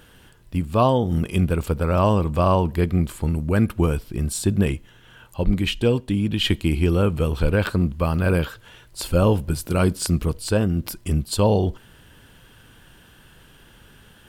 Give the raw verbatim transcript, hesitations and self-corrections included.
Die Wahlen in der Federalwahlgegend von Wentworth in Sydney haben gestellt die jüdische Kehille, welche rechnet bei zwölf bis dreizehn Prozent in Zoll,